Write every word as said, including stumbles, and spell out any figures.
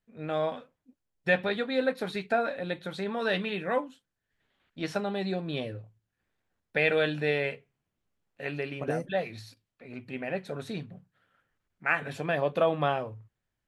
No. Después yo vi el exorcista, el exorcismo de Emily Rose y esa no me dio miedo. Pero el de el de ¿Cuál Linda es? Blaze, el primer exorcismo, mano, eso me dejó traumado.